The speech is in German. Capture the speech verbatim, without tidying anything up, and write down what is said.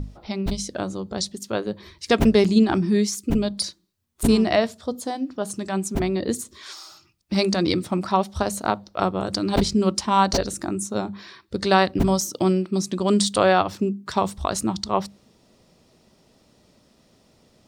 abhängig. Also beispielsweise, ich glaube in Berlin am höchsten mit zehn, elf Prozent, was eine ganze Menge ist. Hängt dann eben vom Kaufpreis ab, aber dann habe ich einen Notar, der das Ganze begleiten muss und muss eine Grundsteuer auf den Kaufpreis noch drauf.